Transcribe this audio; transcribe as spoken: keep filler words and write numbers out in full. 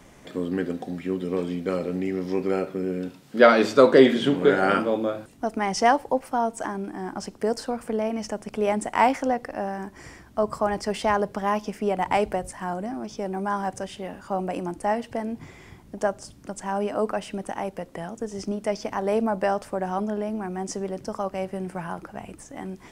Ik was met een computer, als ik daar een nieuwe verdrag... Uh... Ja, is het ook even zoeken. Ja. En dan, uh... Wat mij zelf opvalt aan, uh, als ik beeldzorg verleen, is dat de cliënten eigenlijk uh, ook gewoon het sociale praatje via de iPad houden. Wat je normaal hebt als je gewoon bij iemand thuis bent. Dat, dat hou je ook als je met de iPad belt. Het is niet dat je alleen maar belt voor de handeling, maar mensen willen toch ook even hun verhaal kwijt. En